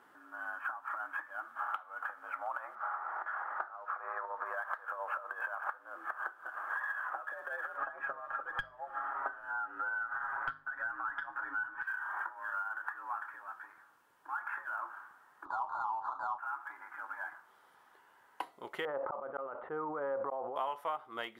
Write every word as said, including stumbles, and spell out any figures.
in uh, South France again. I worked in this morning. Hopefully it will be active also this afternoon. Okay, David, thanks a lot for the call. And uh, again, my compliments for uh, the two watt Q M P. Mike Zero, Delta Alpha Delta P D Q B A. Okay, Papa Delta two, uh, Bravo Alpha, Mike